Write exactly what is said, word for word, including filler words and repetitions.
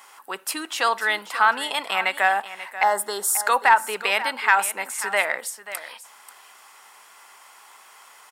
with two children, Tommy and Annika, as they scope out the abandoned house next to theirs.